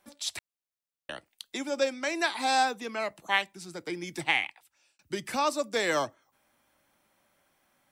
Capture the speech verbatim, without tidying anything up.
even though they may not have the amount of practices that they need to have because of their